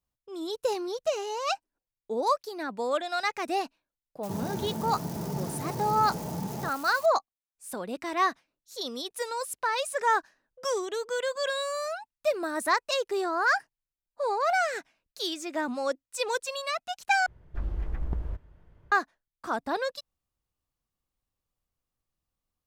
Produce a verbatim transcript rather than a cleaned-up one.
見て見て、大きなボウルの中で小麦粉、お砂糖、卵、それから秘密のスパイスがぐるぐるぐるーんって混ざっていくよ。ほら、生地がもっちもちになってきた。あ、型抜き